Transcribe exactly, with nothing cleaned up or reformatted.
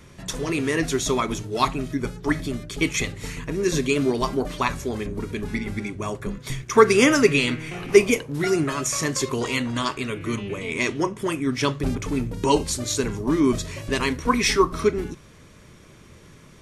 twenty minutes or so, I was walking through the freaking kitchen. I think this is a game where a lot more platforming would have been really, really welcome. Toward the end of the game, they get really nonsensical and not in a good way. At one point, you're jumping between boats instead of roofs that I'm pretty sure couldn't